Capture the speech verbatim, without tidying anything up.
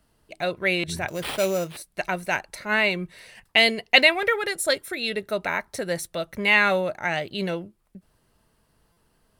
outrage that was so of of that time. And and I wonder what it's like for you to go back to this book now, uh, you know,